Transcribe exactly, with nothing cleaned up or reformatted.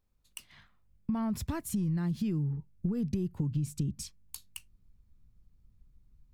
Mount Patti na hill wey dey Kogi State.